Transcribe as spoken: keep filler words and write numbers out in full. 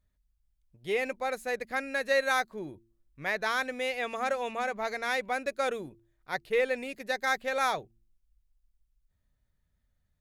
गेन पर सदिखन नजरि राखू! मैदानमे एम्हर ओम्हर भगनाय बन्द करू आ खेल नीक जकाँ खेलाउ।